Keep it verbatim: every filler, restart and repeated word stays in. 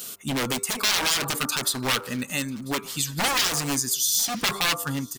you know, they take on a lot of different types of work, and, and what he's realizing is it's super hard for him to